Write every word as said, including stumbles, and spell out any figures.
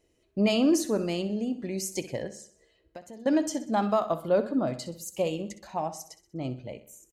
Names were mainly blue stickers, but a limited number of locomotives gained cast nameplates.